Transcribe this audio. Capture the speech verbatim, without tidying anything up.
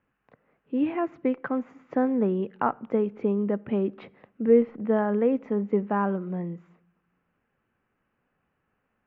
He has been consistently updating the page with the latest developments.